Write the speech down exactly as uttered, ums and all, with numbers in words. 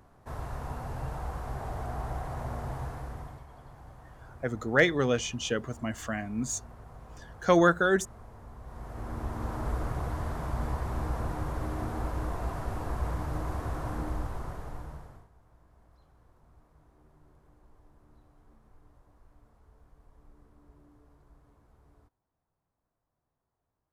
I have a great relationship with my friends, coworkers.